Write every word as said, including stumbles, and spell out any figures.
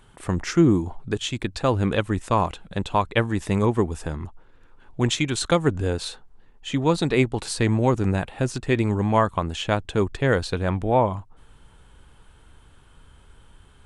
from True that she could tell him every thought and talk everything over with him. When she discovered this, she wasn't able to say more than that hesitating remark on the chateau terrace at Amboise.